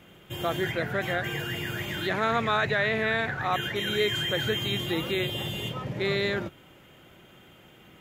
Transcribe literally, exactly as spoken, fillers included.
काफ़ी ट्रैफिक है। यहाँ हम आज आए हैं आपके लिए एक स्पेशल चीज़ लेके कि